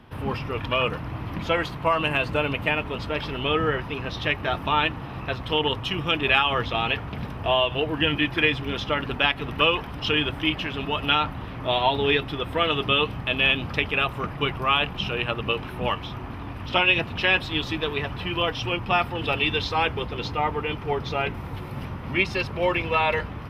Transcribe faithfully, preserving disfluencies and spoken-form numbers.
four-stroke motor. Service department has done a mechanical inspection of the motor. Everything has checked out fine. Has a total of two hundred hours on it. Uh, what we're going to do today is we're going to start at the back of the boat, show you the features and whatnot, uh, all the way up to the front of the boat, and then take it out for a quick ride, show you how the boat performs. Starting at the transom, you'll see that we have two large swim platforms on either side, both on the starboard and port side. Recessed boarding ladder,